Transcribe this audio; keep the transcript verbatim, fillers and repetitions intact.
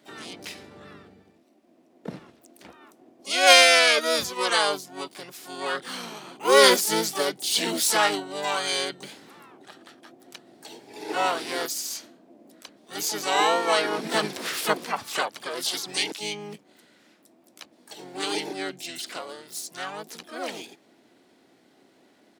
Yeah, this is what I was looking for. This is the juice I wanted. Oh, yes. This is all I remember from Poptropica. It's just making really weird juice colors. Now it's gray.